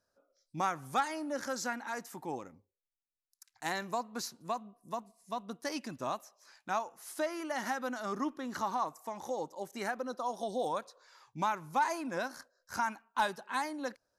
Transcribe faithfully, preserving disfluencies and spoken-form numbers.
maar weinigen zijn uitverkoren. En wat, wat, wat, wat betekent dat? Nou, velen hebben een roeping gehad van God, of die hebben het al gehoord, maar weinig gaan uiteindelijk